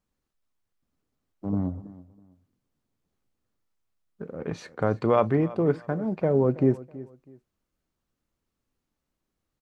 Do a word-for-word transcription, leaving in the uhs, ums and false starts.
हम्म। इसका तो अभी तो इसका ना क्या हुआ कि